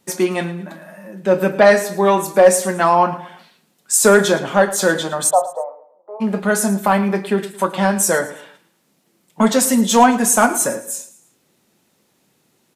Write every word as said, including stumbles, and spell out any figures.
being in the, the best, world's best renowned surgeon, heart surgeon or something, being the person finding the cure for cancer, or just enjoying the sunsets.